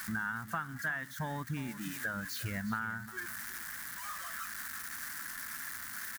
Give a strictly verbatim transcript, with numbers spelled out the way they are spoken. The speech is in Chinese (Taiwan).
拿放在抽屉里的钱吗？